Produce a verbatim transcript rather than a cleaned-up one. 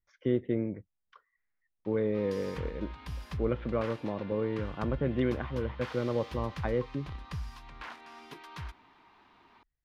سكيتنج و... ولف بالعربيات مع عربوية. عامة دي من أحلى الرحلات اللي أنا بطلعها في حياتي.